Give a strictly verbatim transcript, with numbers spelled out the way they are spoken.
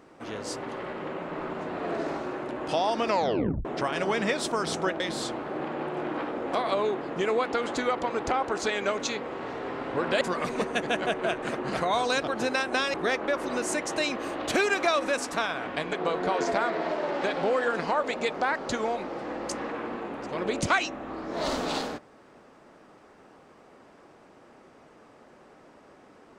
Just Paul Menard trying to win his first sprint race. Uh-oh. You know what? Those two up on the top are saying, don't you? We're different. Carl Edwards in that ninety. Greg Biffle in the sixteen. Two to go this time. And because time that Boyer and Harvick get back to him, it's going to be tight.